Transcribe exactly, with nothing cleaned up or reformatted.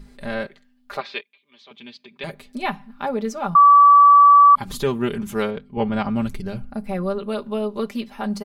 uh, classic misogynistic deck. Yeah, I would as well. I'm still rooting for a one without a monarchy, though. Okay, well, we'll we'll, we'll keep hunting.